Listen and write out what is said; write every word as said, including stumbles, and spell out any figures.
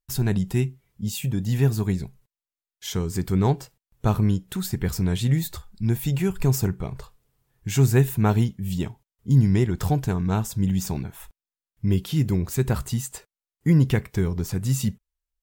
personnalités issues de divers horizons. Chose étonnante, parmi tous ces personnages illustres ne figure qu'un seul peintre, Joseph-Marie Vian, inhumé le trente et un mars mille huit cent neuf. Mais qui est donc cet artiste, unique acteur de sa discipline,